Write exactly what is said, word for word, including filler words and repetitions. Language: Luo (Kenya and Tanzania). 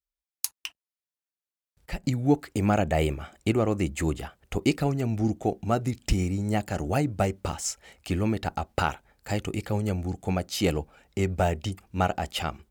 Ka iwuok Imara Daima, idwaro dhi Juja, to ikawo nyamburko madhi teri nyaka Ruai bypass kilomita apar, kaeto ikawo nyamburko machielo e badi mar acham.